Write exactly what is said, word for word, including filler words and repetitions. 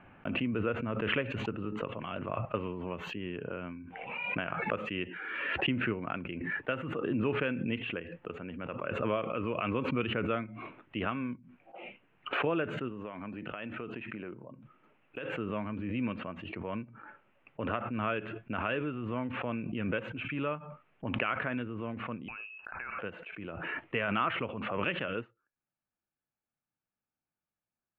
ein Team besessen hat, der schlechteste Besitzer von allen war. Also sowas wie, ähm, naja, was die Teamführung anging. Das ist insofern nicht schlecht, dass er nicht mehr dabei ist. Aber also ansonsten würde ich halt sagen, die haben vorletzte Saison haben sie dreiundvierzig Spiele gewonnen. Letzte Saison haben sie siebenundzwanzig gewonnen und hatten halt eine halbe Saison von ihrem besten Spieler und gar keine Saison von ihrem besten Spieler. Der ein Arschloch und Verbrecher ist,